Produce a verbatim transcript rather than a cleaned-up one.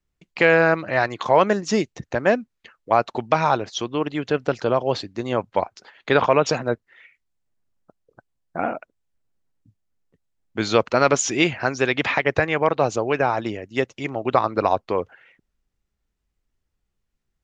كام يعني قوام الزيت، تمام. وهتكبها على الصدور دي وتفضل تلغوص الدنيا في بعض. كده خلاص احنا. آه، بالظبط. انا بس ايه، هنزل اجيب حاجة تانية برضه هزودها عليها ديت، ايه موجودة عند العطار.